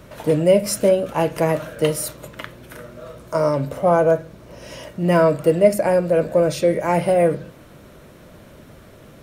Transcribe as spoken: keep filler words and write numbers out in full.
The next thing, I got this um, product. Now, the next item that I'm going to show you, I have